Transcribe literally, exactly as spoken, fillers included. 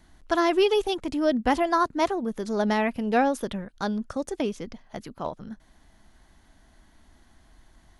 But I really think that you had better not meddle with little American girls that are uncultivated, as you call them.